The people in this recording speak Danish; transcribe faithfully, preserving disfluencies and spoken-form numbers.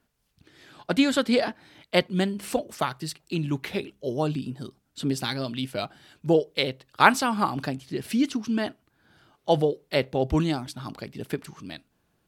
Og det er jo så det her, at man får faktisk en lokal overlegenhed, som jeg snakkede om lige før, hvor at Rantzau har omkring de der fire tusind mand, og hvor at Borg Bundealliancen har omkring de der fem tusind mand.